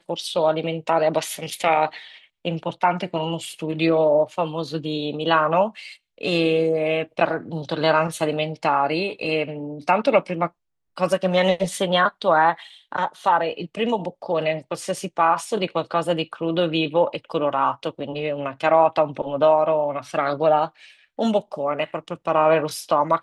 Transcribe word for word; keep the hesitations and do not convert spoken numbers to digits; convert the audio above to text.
percorso alimentare abbastanza importante con uno studio famoso di Milano e per intolleranze alimentari. E, mh, tanto la prima cosa che mi hanno insegnato è a fare il primo boccone in qualsiasi pasto di qualcosa di crudo, vivo e colorato, quindi una carota, un pomodoro, una fragola, un boccone per preparare lo stomaco.